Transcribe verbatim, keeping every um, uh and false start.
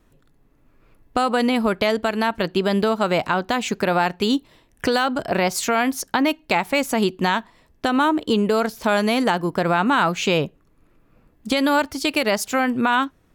pub અને hotel પરના પ્રતિબંધો હવે આવતા શુક્રવારથી ક્લબ, રેસ્ટોરન્ટ્સ અને કેફે સહિતના તમામ ઇન્ડોર સ્થળને લાગુ કરવામાં આવશે, જેનો અર્થ છે કે રેસ્ટોરન્ટમાં